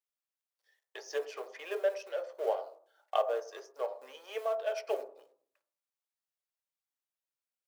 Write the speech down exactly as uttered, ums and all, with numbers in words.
Es sind schon viele Menschen erfroren, aber es ist noch nie jemand erstunken.